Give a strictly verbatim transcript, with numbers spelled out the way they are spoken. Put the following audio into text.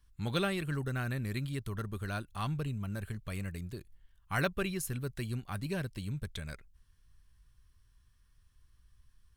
முகலாயர்களுடனான நெருங்கிய தொடர்புகளால் ஆம்பரின் மன்னர்கள் பயனடைந்து அளப்பரிய செல்வத்தையும் அதிகாரத்தையும் பெற்றனர்.